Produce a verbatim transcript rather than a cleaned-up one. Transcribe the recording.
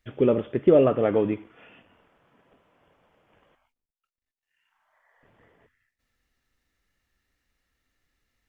E quella prospettiva là te la godi.